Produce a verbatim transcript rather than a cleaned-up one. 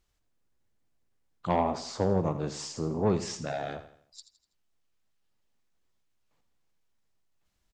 ああ、そうなんです。すごいですね。